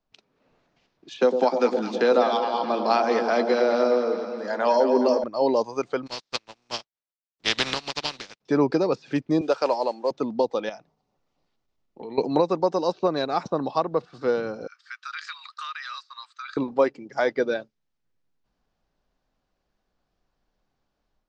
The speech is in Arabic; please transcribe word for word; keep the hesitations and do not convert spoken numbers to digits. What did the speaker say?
شاف واحدة في الشارع عمل معاها أي حاجة. يعني هو أول لق- من أول لقطات الفيلم أصلا إن هم جايبين إن هم طبعا بيقتلوا كده، بس في اتنين دخلوا على مرات البطل يعني. ومرات البطل أصلا يعني أحسن محاربة في في تاريخ القرية أصلا، أو في تاريخ الفايكنج حاجة كده يعني.